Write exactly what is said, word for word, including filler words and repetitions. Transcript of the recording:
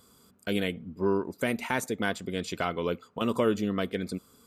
again, a br- fantastic matchup against Chicago. Like, Wendell Carter Junior might get in some